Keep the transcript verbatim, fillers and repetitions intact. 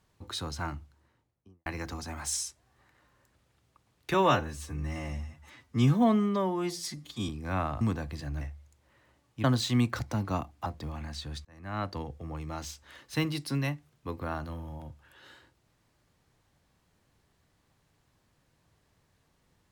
奥翔さん、ありがとうございます。今日はですね、日本のウイスキーが飲むだけじゃない、楽しみ方があってお話をしたいなと思います。先日ね、僕はあの